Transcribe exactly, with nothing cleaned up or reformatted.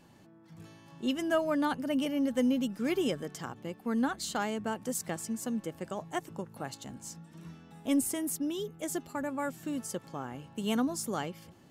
Even though we're not going to get into the nitty-gritty of the topic, we're not shy about discussing some difficult ethical questions. And since meat is a part of our food supply, the animal's life,